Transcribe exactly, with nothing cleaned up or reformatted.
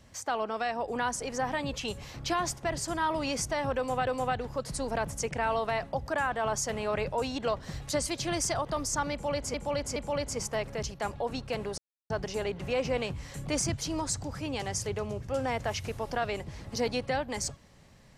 Stalo nového u nás i v zahraničí. Část personálu jistého domova domova důchodců v Hradci Králové okrádala seniory o jídlo. Přesvědčili se o tom sami polici, polici, policisté, kteří tam o víkendu zadrželi dvě ženy. Ty si přímo z kuchyně nesly domů plné tašky potravin. Ředitel dnes